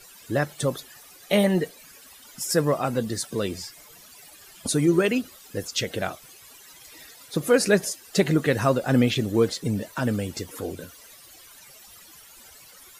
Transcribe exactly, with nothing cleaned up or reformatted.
laptops, and several other displays. So you ready? Let's check it out. So first, let's take a look at how the animation works in the animated folder.